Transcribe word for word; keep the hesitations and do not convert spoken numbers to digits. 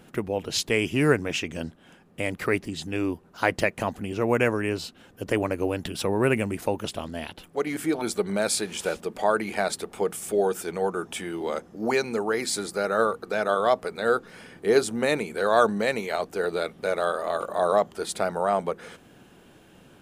comfortable to stay here in Michigan and create these new high-tech companies or whatever it is that they want to go into. So we're really going to be focused on that. What do you feel is the message that the party has to put forth in order to uh, win the races that are that are up? And there is many. There are many out there that, that are, are, are up this time around. But